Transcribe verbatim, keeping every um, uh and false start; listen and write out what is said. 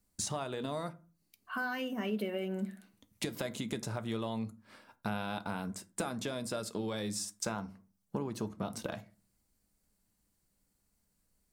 Hi, Leonora. Hi, how you doing? Good, thank you. Good to have you along. Uh, and Dan Jones, as always. Dan, what are we talking about today?